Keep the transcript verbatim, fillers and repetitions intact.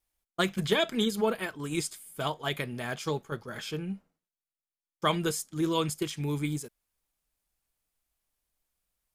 like, the Japanese one at least felt like a natural progression from the Lilo and Stitch movies.